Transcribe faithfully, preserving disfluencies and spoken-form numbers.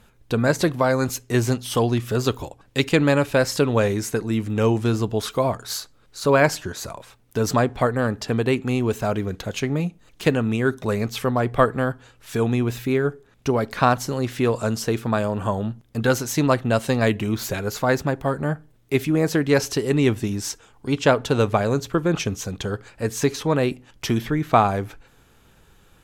Domestic violence isn't solely physical. It can manifest in ways that leave no visible scars. So ask yourself, does my partner intimidate me without even touching me? Can a mere glance from my partner fill me with fear? Do I constantly feel unsafe in my own home? And does it seem like nothing I do satisfies my partner? If you answered yes to any of these, reach out to the Violence Prevention Center at six one eight, two three five,